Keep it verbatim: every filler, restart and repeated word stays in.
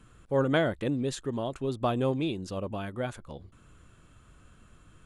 For an American, Miss Grammont was by no means autobiographical.